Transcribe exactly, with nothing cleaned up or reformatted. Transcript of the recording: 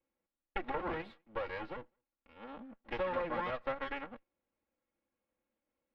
It works, but is it? Uh, so like once, Saturday night?